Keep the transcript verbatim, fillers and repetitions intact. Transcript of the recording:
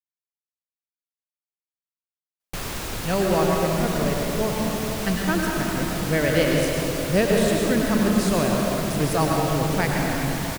No water can percolate beforehand, and consequently, where it is, there the superincumbent soil is resolved into a quagmire.